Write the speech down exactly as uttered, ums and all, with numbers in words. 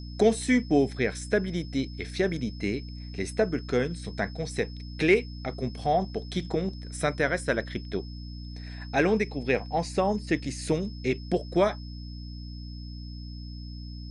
Conçus pour offrir stabilité et fiabilité, les stablecoins sont un concept clé à comprendre pour quiconque s'intéresse à la crypto. Allons découvrir ensemble ce qu'ils sont et pourquoi